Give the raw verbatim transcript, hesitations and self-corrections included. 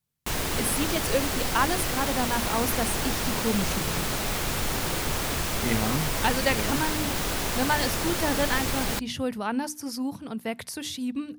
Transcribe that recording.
Es sieht jetzt irgendwie alles gerade danach aus, dass ich die Komische bin. Ja. Also da kann man, wenn man es tut darin, einfach die Schuld woanders zu suchen und wegzuschieben,